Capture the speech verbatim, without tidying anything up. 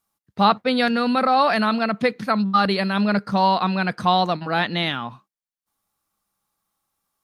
Pop in your numero, and I'm gonna pick somebody, and I'm gonna call. I'm gonna call them right now.